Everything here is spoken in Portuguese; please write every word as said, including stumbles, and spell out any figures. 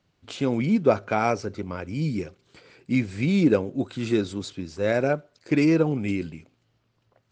tinham ido à casa de Maria e viram o que Jesus fizera, creram nele.